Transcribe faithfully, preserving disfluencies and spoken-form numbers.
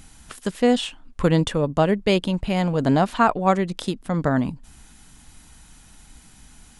The fish, put into a buttered baking pan with enough hot water to keep from burning.